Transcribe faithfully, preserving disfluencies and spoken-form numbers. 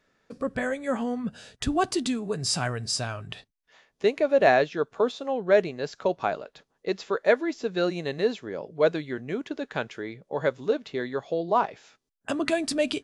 preparing your home to what to do when sirens sound. Think of it as your personal readiness co-pilot. It's for every civilian in Israel, whether you're new to the country or have lived here your whole life. And we're going to make it